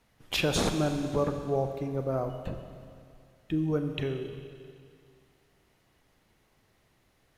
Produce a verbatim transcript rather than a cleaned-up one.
Chessmen were walking about, two and two.